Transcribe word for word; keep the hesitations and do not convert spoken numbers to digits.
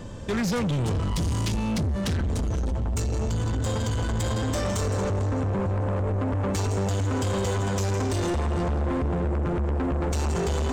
Utilizando.